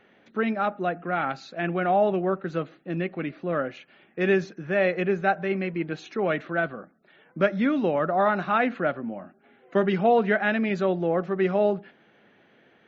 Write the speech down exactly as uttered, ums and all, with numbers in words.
spring up like grass, and when all the workers of iniquity flourish, it is they, it is that they may be destroyed forever. But you, Lord, are on high forevermore. For behold your enemies, O Lord, for behold